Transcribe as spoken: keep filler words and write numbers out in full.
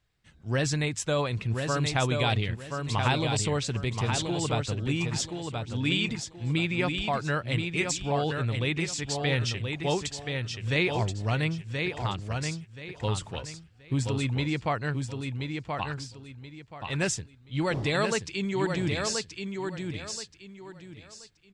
Resonates, though, and confirms Resonates, how we got here. From a high-level source at a Big Ten school about the league's lead media partner and its role in the latest expansion. Quote, they are running They are running Close quote. Who's the lead media partner? Who's the lead media partner? Fox. And listen, you are derelict in your duties. Derelict in your duties.